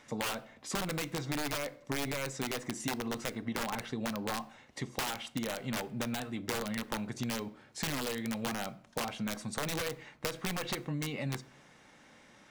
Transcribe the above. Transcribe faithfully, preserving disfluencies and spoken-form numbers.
It's a lot. Just wanted to make this video guy, for you guys so you guys can see what it looks like if you don't actually want to run, to flash the uh, you know the nightly bill on your phone, because you know sooner or later you're gonna want to flash the next one. So anyway, that's pretty much it from me and this.